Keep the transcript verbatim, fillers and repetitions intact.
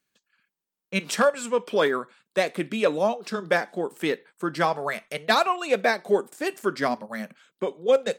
in terms of a player that could be a long-term backcourt fit for Ja Morant. And not only a backcourt fit for Ja Morant, but one that